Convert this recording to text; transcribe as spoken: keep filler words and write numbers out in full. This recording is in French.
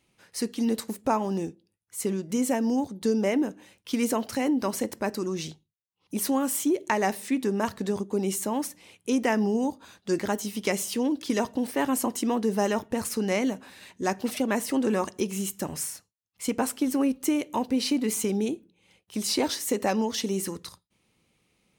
Ce qu'ils ne trouvent pas en eux, c'est le désamour d'eux-mêmes qui les entraîne dans cette pathologie. Ils sont ainsi à l'affût de marques de reconnaissance et d'amour, de gratification qui leur confèrent un sentiment de valeur personnelle, la confirmation de leur existence. C'est parce qu'ils ont été empêchés de s'aimer qu'ils cherchent cet amour chez les autres.